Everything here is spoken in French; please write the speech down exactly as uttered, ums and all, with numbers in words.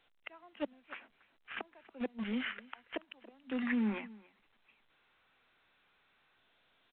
quarante-neuf cent quatre-vingt-dix à Saint-Aubin de Ligny.